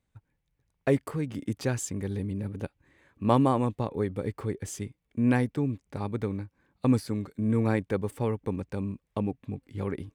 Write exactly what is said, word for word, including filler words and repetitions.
ꯑꯩꯈꯣꯏꯒꯤ ꯏꯆꯥꯁꯤꯡꯒ ꯂꯩꯃꯤꯟꯅꯕꯗ ꯃꯃꯥ-ꯃꯄꯥ ꯑꯣꯏꯕ ꯑꯩꯈꯣꯏ ꯑꯁꯤ ꯅꯥꯏꯇꯣꯝ ꯇꯥꯕꯗꯧꯅ ꯑꯃꯁꯨꯡ ꯅꯨꯡꯉꯥꯏꯇꯕ ꯐꯥꯎꯔꯛꯄ ꯃꯇꯝ ꯑꯃꯨꯛ-ꯃꯨꯛ ꯌꯥꯎꯔꯛꯏ ꯫